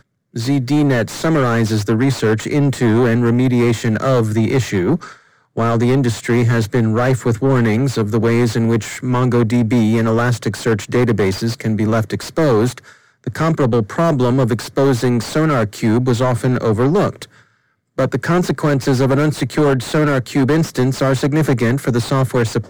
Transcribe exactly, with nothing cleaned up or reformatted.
Z D Net summarizes the research into and remediation of the issue. While the industry has been rife with warnings of the ways in which MongoDB and Elasticsearch databases can be left exposed, the comparable problem of exposing SonarQube was often overlooked. But the consequences of an unsecured SonarQube instance are significant for the software supply